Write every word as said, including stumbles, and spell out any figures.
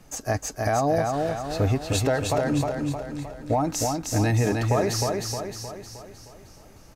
X L. So hit your start button once, and then hit it twice.